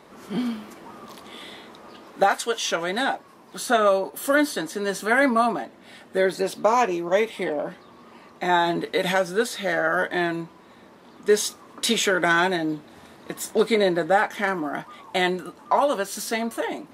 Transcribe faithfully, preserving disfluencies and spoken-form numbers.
That's what's showing up. So, for instance, in this very moment, there's this body right here, and it has this hair and this t-shirt on, and it's looking into that camera, and all of it's the same thing.